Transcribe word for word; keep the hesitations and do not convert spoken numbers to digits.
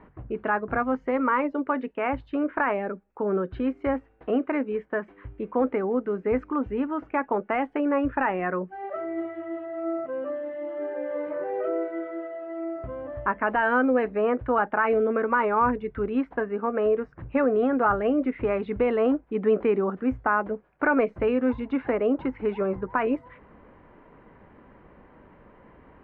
e trago para você mais um podcast Infraero, com notícias, entrevistas e conteúdos exclusivos que acontecem na Infraero. A cada ano, o evento atrai um número maior de turistas e romeiros, reunindo, além de fiéis de Belém e do interior do estado, promesseiros de diferentes regiões do país